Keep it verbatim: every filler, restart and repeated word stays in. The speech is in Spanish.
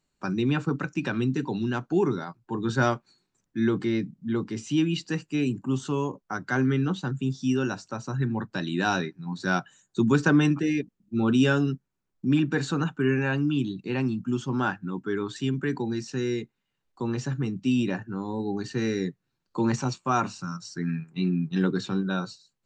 pandemia fue prácticamente como una purga, porque, o sea, lo que, lo que sí he visto es que incluso acá al menos han fingido las tasas de mortalidades, ¿no? O sea, supuestamente morían mil personas, pero no eran mil, eran incluso más, ¿no? Pero siempre con ese, con esas mentiras, ¿no? Con ese, con esas farsas en, en, en lo que son las,